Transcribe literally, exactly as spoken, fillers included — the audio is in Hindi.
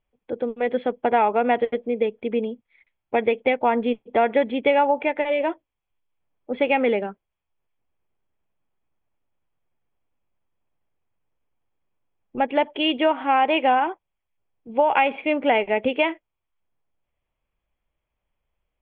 तो तुम्हें तो सब पता होगा, मैं तो इतनी देखती भी नहीं। पर देखते हैं कौन जीतता है, और जो जीतेगा वो क्या करेगा, उसे क्या मिलेगा। मतलब कि जो हारेगा वो आइसक्रीम खिलाएगा, ठीक है।